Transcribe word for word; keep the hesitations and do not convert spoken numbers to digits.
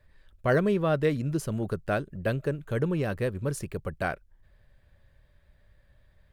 பழமைவாத இந்து சமூகத்தால் டங்கன் கடுமையாக விமர்சிக்கப்பட்டார்.